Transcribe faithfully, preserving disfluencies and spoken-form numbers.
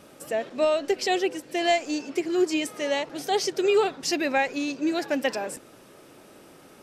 Bo tych książek jest tyle i, i tych ludzi jest tyle, bo strasznie tu miło przebywa i miło spędza czas.